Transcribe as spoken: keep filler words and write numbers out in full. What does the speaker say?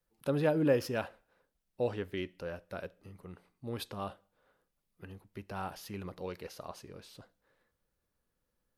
tämmöisiä yleisiä ohjeviittoja, että, että niin kuin muistaa niin kuin pitää silmät oikeissa asioissa.